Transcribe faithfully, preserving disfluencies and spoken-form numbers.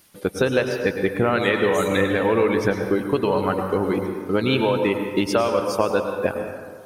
et selles, et ekraani edu on neile olulisem kui koduomanike huvid, aga niimoodi ei saavat saadet teha.